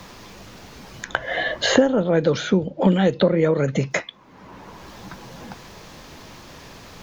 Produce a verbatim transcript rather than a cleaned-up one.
Zer erre duzu hona etorri aurretik?